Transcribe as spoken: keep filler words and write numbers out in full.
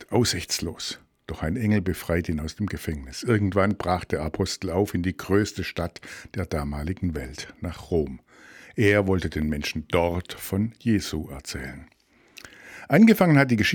aussichtslos. Doch ein Engel befreit ihn aus dem Gefängnis. Irgendwann brach der Apostel auf in die größte Stadt der damaligen Welt, nach Rom. Er wollte den Menschen dort von Jesu erzählen. Angefangen hat die Geschichte